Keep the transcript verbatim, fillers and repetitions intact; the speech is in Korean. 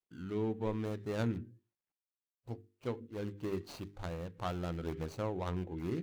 르호보암에 대한 북쪽 열 개의 지파의 반란으로 인해서 왕국이